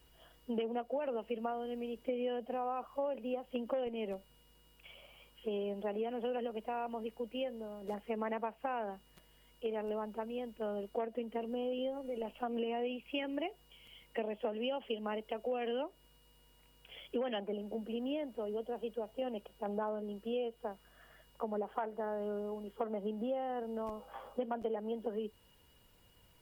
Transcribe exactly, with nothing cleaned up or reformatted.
de un acuerdo firmado en el Ministerio de Trabajo el día cinco de enero. Eh, en realidad nosotros lo que estábamos discutiendo la semana pasada era el levantamiento del cuarto intermedio de la Asamblea de diciembre, que resolvió firmar este acuerdo. Y bueno, ante el incumplimiento y otras situaciones que se han dado en limpieza, como la falta de uniformes de invierno, desmantelamientos de